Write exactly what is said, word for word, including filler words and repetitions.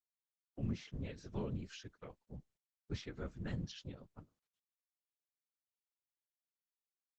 Umyślnie zwolniwszy kroku, by się wewnętrznie opanować.